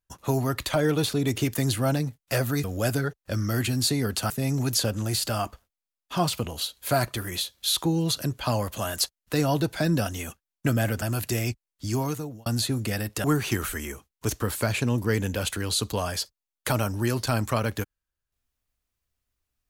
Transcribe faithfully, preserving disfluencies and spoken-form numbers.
who work tirelessly to keep things running, every weather, emergency, or time thing would suddenly stop. Hospitals, factories, schools, and power plants, they all depend on you. No matter the time of day, you're the ones who get it done. We're here for you with professional-grade industrial supplies. Count on real-time product